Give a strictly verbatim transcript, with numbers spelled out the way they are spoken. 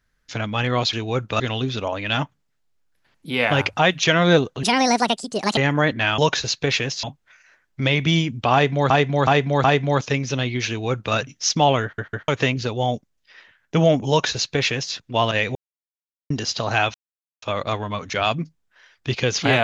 infinite money, or else you would, but you're gonna lose it all, you know? Yeah. Like I generally generally live like a keep like I am right now. Look suspicious. Maybe buy more, buy more, buy more, buy more things than I usually would, but smaller things that won't that won't look suspicious while I to still have a, a remote job, because if yeah. I